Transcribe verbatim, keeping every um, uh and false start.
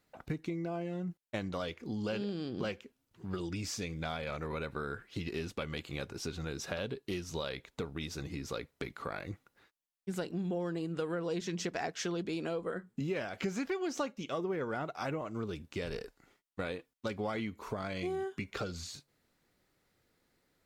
picking Nyan and like let mm. like releasing Nyan or whatever he is by making a decision in his head is like the reason he's like big crying. He's like mourning the relationship actually being over. Yeah, because if it was like the other way around, I don't really get it. Right? Like, why are you crying? Yeah. Because